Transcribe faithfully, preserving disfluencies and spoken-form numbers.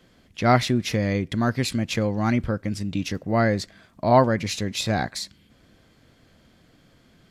Josh Uche, DeMarcus Mitchell, Ronnie Perkins, and Dietrich Wise all registered sacks.